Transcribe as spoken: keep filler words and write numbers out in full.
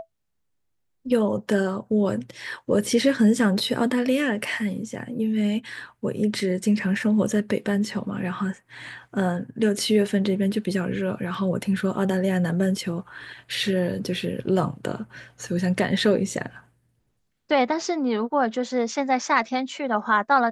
有的，我我其实很想去澳大利亚看一下，因为我一直经常生活在北半球嘛，然后，嗯，六七月份这边就比较热，然后我听说澳大利亚南半球是就是冷的，所以我想感受一下。对，但是你如果就是现在夏天去的话，到了